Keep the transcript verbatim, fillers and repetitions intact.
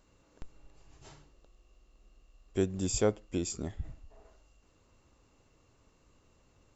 пятьдесят песня